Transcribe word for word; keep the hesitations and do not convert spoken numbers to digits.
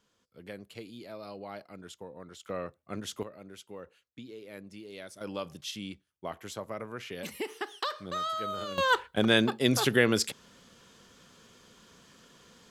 Again, K E L L Y underscore underscore underscore underscore B A N D A S. I love that she locked herself out of her shit. and, then that's and then Instagram is